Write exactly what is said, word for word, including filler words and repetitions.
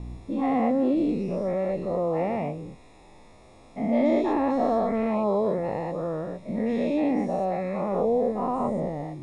Happy away. And then I will roll over and